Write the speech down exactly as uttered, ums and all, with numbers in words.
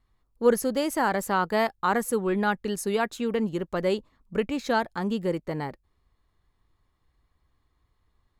ஒரு சுதேச அரசாக, அரசு உள்நாட்டில் சுயாட்சியுடன் இருப்பதை பிரிட்டிஷார் அங்கீகரித்தனர்.